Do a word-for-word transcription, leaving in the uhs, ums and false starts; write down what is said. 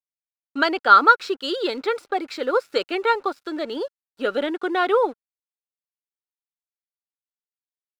మన కామాక్షికి ఎంట్రన్స్ పరీక్షలో second rank వస్తుందని ఎవరనుకున్నారు?